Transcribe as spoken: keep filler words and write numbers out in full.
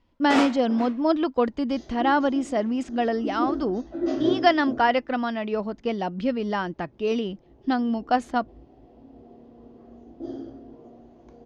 manager ಮೊದ್ಮೊದ್ಲು ಕೊಡ್ತಿದ್ದಿದ್ ಥರಾವರಿ ಸರ್ವಿಸ್‌ಗಳಲ್ ಯಾವ್ದೂ ಈಗ ನಮ್ ಕಾರ್ಯಕ್ರಮ ನಡ್ಯೋ ಹೊತ್ಗೆ ಲಭ್ಯವಿಲ್ಲ ಅಂತ ಕೇಳಿ ನಂಗ್ ಮುಖ ಸಪ್